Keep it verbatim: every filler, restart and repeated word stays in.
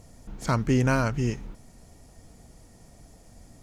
สามปีหน้าพี่